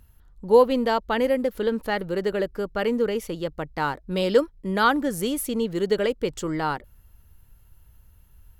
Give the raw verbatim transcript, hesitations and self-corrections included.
கோவிந்தா பன்னிரண்டு ஃபிலிம்பேர் விருதுகளுக்கு பரிந்துரை செய்யப்பட்டார், மேலும் நான்கு ஜீ சினி விருதுகளைப் பெற்றுள்ளார்.